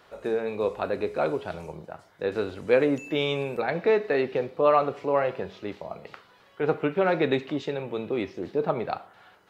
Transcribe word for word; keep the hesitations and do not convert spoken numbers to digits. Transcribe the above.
같은 거 바닥에 깔고 자는 겁니다. There's a very thin blanket that you can put on the floor and you can sleep on it. 그래서 불편하게 느끼시는 분도 있을 듯 합니다.